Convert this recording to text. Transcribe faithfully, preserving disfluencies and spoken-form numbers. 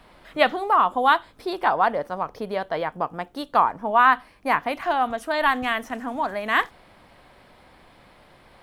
อย่าเพิ่งบอกเพราะว่าพี่กะว่าเดี๋ยวจะบอกทีเดียวแต่อยากบอกแม็กกี้ก่อนเพราะว่าอยากให้เธอมาช่วยรันงานฉันทั้งหมดเลยนะ